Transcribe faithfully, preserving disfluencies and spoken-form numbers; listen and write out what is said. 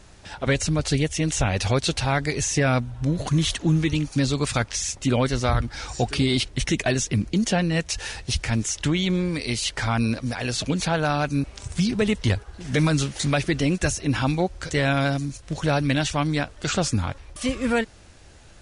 Aber jetzt mal zur jetzigen Zeit. Heutzutage ist ja Buch nicht unbedingt mehr so gefragt. Die Leute sagen, okay, ich, ich kriege alles im Internet, ich kann streamen, ich kann mir alles runterladen. Wie überlebt ihr? Wenn man so zum Beispiel denkt, dass in Hamburg der Buchladen Männerschwarm ja geschlossen hat. Wir überleben